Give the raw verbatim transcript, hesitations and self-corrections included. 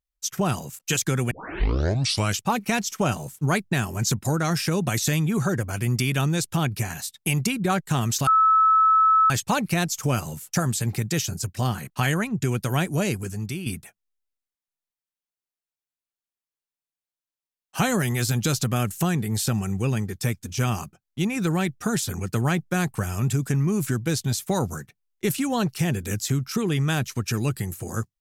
It's twelve. Just go to Indeed slash podcast twelve right now and support our show by saying you heard about Indeed on this podcast. Indeed.com slash podcast twelve. Terms and conditions apply. Hiring? Do it the right way with Indeed. Hiring isn't just about finding someone willing to take the job. You need the right person with the right background who can move your business forward. If you want candidates who truly match what you're looking for,